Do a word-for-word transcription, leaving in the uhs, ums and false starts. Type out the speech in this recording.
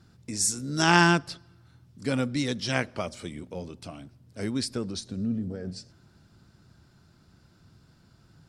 is not going to be a jackpot for you all the time. I always tell this to newlyweds.